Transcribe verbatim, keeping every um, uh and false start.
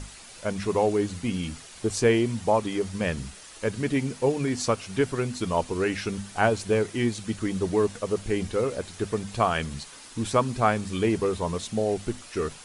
and should always be, the same body of men, admitting only such difference in operation as there is between the work of a painter at different times, who sometimes labors on a small picture